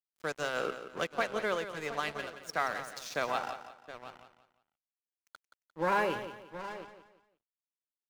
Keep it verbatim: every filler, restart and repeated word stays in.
for the, like quite literally for the alignment of the stars to show up. Right, right.